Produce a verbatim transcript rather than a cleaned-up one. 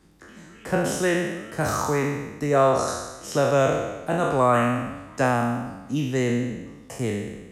Cynllun cychwyn diolch llyfr yn y blaen dan i ddim cyn.